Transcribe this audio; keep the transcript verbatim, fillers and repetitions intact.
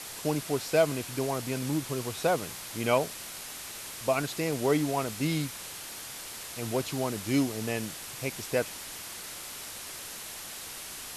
twenty-four seven if you don't want to be on the move twenty-four seven, you know? But understand where you want to be and what you want to do, and then take the steps